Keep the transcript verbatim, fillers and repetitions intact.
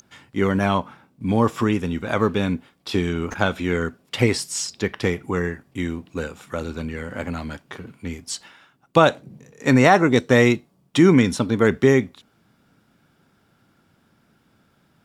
You are now more free than you've ever been to have your tastes dictate where you live rather than your economic needs. But in the aggregate, they do mean something very big